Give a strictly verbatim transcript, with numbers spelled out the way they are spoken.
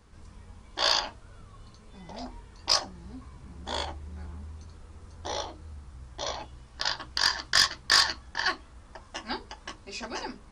Ну, еще будем?